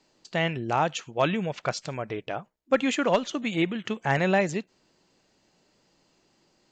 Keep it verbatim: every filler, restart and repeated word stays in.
understand large volume of customer data, but you should also be able to analyze it